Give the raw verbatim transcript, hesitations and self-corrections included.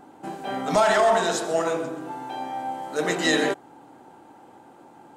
The mighty army this morning, let me give it.